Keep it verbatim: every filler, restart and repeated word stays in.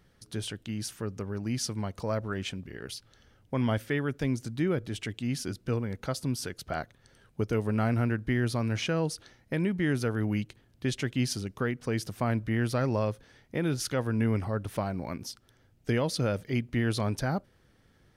District East for the release of my collaboration beers. One of my favorite things to do at District East is building a custom six-pack. With over nine hundred beers on their shelves and new beers every week, District East is a great place to find beers I love and to discover new and hard-to-find ones. They also have eight beers on tap.